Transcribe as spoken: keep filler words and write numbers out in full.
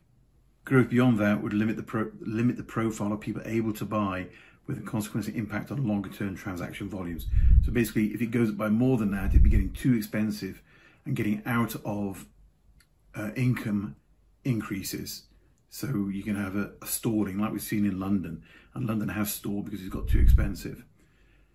Growth beyond that would limit the, pro limit the profile of people able to buy, with a consequential impact on longer term transaction volumes. So basically, if it goes up by more than that, it'd be getting too expensive and getting out of uh, income increases. So you can have a, a stalling like we've seen in London, and London has stalled because it's got too expensive.